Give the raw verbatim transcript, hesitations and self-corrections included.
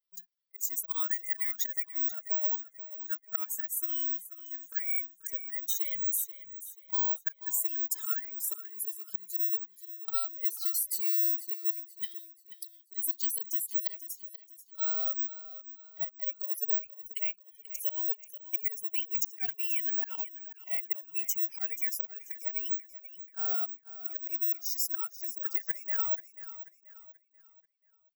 It's just on an energetic level. You're processing different dimensions all at the same time. So things that you can do um, is just to, like, this is just a disconnect, um, and it goes away, okay? So here's the thing. You just got to be in the now, and don't be too hard on yourself for forgetting. Um, you know, maybe it's just not important right now.